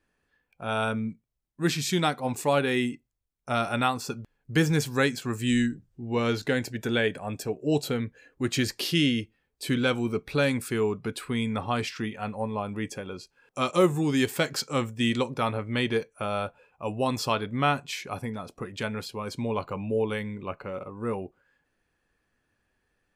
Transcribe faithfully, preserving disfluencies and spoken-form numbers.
Um, Rishi Sunak on Friday uh, announced that business rates review was going to be delayed until autumn, which is key to level the playing field between the high street and online retailers. Uh, overall, the effects of the lockdown have made it uh, a one-sided match. I think that's pretty generous. Well, it's more like a mauling, like a, a real